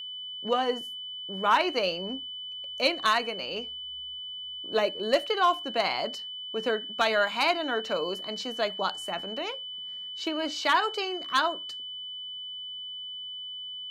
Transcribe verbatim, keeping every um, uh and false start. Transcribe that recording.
was writhing in agony, like lifted off the bed with her by her head and her toes, and she's like, what, seventy? She was shouting out